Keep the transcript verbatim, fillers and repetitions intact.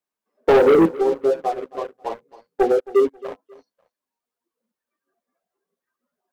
Powell won the title on points over eight rounds.